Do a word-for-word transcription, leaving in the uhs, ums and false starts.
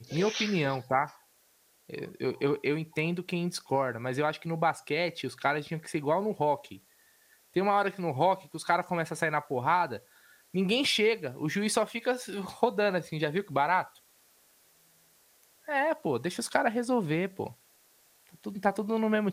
Minha opinião, tá? Eu, eu, eu entendo quem discorda, mas eu acho que no basquete os caras tinham que ser igual no hockey. Tem uma hora que no hockey que os caras começam a sair na porrada, ninguém chega, o juiz só fica rodando assim, já viu que barato? É, pô, deixa os caras resolver, pô. Tá tudo, tá tudo no mesmo